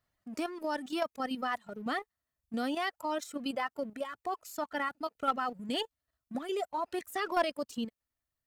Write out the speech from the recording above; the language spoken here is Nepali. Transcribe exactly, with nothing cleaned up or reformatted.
मध्यमवर्गीय परिवारहरूमा नयाँ कर सुविधाको व्यापक सकारात्मक प्रभाव हुने मैले अपेक्षा गरेको थिइनँ।